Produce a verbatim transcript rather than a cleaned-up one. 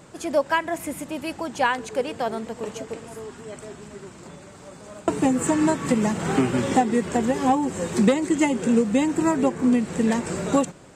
କିଛି ଦୋକାନର सीसीटीवी को जांच करी तदंत करिछि पुलिस। पेंशन नथिला ता भीतर आउ बैंक जाइथिलु बैंक रो डॉक्यूमेंट थिला